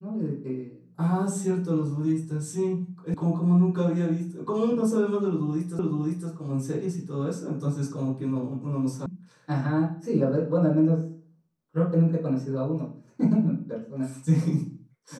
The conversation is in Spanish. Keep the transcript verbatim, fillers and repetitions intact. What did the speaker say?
¿no? De que Ah, cierto, los budistas, sí. Eh, como, como nunca había visto, como uno sabe más de los budistas, los budistas como en series y todo eso, entonces como que uno, uno no sabe. Ajá, sí, a ver, bueno, al menos creo que nunca he conocido a uno en persona. Sí.